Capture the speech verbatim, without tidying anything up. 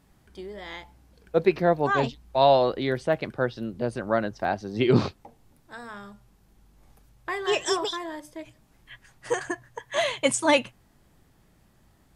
do that. But be careful because your, your second person doesn't run as fast as you. Oh. I like. Oh, hi, Elastic. It's like